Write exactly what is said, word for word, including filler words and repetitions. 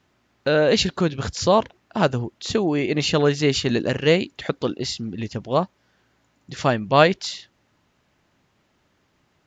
آه ايش الكود باختصار؟ هذا هو، تسوي initialization للاري، تحط الاسم اللي تبغاه define byte